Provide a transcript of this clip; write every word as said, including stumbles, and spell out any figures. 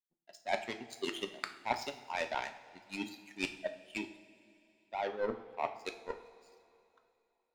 A saturated solution of potassium iodide is used to treat acute thyrotoxicosis.